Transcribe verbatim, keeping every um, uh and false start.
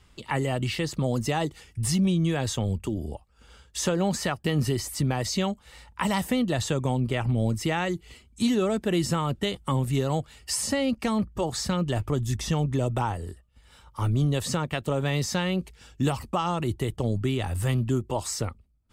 à la richesse mondiale diminue à son tour. Selon certaines estimations, à la fin de la Seconde Guerre mondiale, il représentait environ cinquante pour cent de la production globale. En mille neuf cent quatre-vingt-cinq, leur part était tombée à vingt-deux pour cent.